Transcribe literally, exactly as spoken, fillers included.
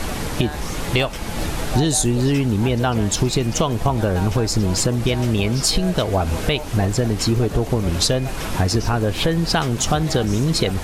一六，日时日运里面让你出现状况的人会是你身边年轻的晚辈，男生的机会多过女生，还是他的身上穿着明显